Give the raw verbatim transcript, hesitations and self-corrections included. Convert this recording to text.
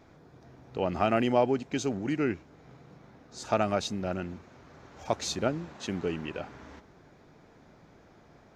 또한 하나님 아버지께서 우리를 사랑하신다는 확실한 증거입니다.